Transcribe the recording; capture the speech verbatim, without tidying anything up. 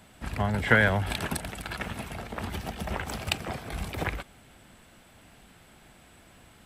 on the trail.